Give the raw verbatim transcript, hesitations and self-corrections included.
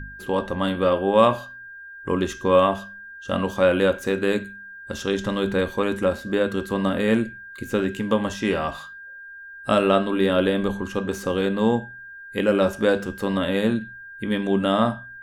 צורת המים והרוח, לא לשכוח שאנו חיילי הצדק, אשר יש לנו את היכולת להשביע את רצון האל כצדיקים במשיח. אל לנו להיעלם בחולשות בשרנו, אלא להשביע את רצון האל עם אמונה